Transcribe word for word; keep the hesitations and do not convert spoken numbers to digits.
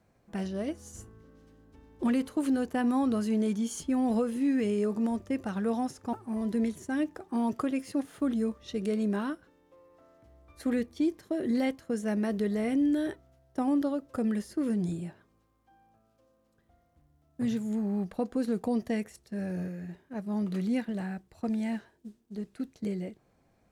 Pagès. On les trouve notamment dans une édition revue et augmentée par Laurence Camp en deux mille cinq en collection Folio chez Gallimard, sous le titre « Lettres à Madeleine, tendre comme le souvenir ». Je vous propose le contexte euh, avant de lire la première de toutes les lettres.